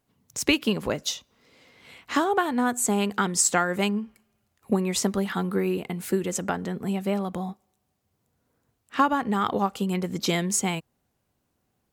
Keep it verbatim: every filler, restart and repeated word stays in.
Speaking of which, how about not saying I'm starving when you're simply hungry and food is abundantly available? How about not walking into the gym saying,